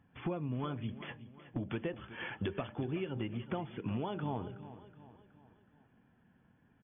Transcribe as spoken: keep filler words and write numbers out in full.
fois moins vite, ou peut-être de parcourir des distances moins grandes.